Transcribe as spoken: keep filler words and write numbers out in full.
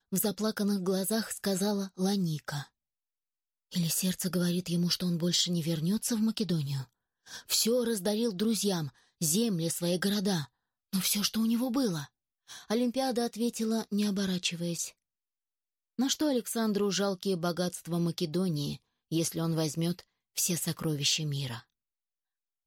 — в заплаканных глазах сказала Ланика. Или сердце говорит ему, что он больше не вернется в Македонию? Все раздарил друзьям, земли, свои города. Но все, что у него было. Олимпиада ответила, не оборачиваясь. На что Александру жалкие богатства Македонии, если он возьмет все сокровища мира?